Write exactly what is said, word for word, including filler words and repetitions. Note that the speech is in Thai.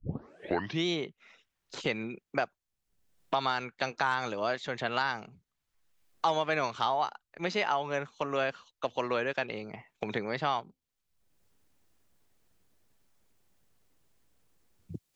คนที่เข็นแบบประมาณกลางๆหรือว่าชนชั้นล่างเอามาเป็นของเขาอ่ะไม่ใช่เอาเงินคนรวยกับคนรวยด้วยกันเองไงผมถึงไม่ชอบ